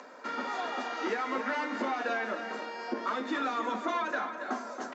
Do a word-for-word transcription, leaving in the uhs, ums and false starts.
Yeah, I'm a grandfather, you know. I'm a killer, I'm a father.